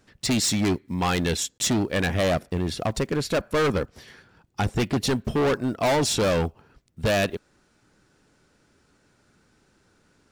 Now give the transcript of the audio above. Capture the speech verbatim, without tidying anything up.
T C U minus two and a half. And is, I'll take it a step further. I think it's important also that